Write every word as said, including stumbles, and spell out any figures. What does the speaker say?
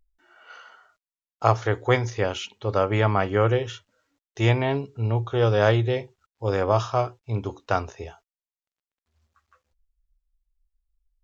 A frecuencias todavía mayores, tienen núcleo de aire o de baja inductancia.